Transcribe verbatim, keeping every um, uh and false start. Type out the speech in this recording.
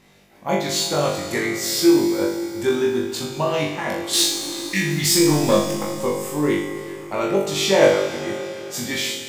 I just started getting silver delivered to my house every single month for free, and I'd love to share that with you, so just